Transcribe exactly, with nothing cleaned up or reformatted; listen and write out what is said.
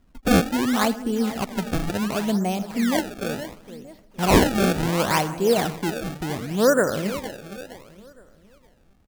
You might be at the bottom of the mansion mystery. I don't have no idea who could be a murderer.